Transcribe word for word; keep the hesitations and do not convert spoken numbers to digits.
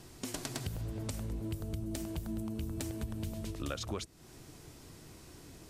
Les qüestions